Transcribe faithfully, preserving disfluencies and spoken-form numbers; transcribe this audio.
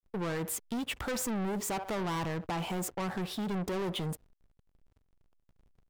In other words, each person moves up the ladder by his or her heat and diligence.